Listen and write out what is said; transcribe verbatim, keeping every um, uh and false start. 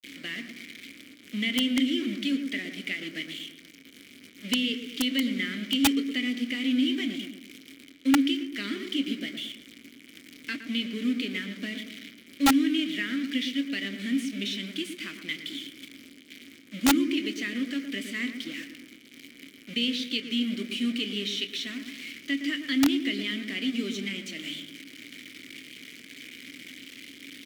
बाद नरेंद्र ही उनके उत्तराधिकारी बने। वे केवल नाम के ही उत्तराधिकारी नहीं बने, उनके काम के भी बने। अपने गुरु के नाम पर उन्होंने रामकृष्ण परमहंस मिशन की स्थापना की, गुरु के विचारों का प्रसार किया, देश के दीन दुखियों के लिए शिक्षा तथा अन्य कल्याणकारी योजनाएं चलाई।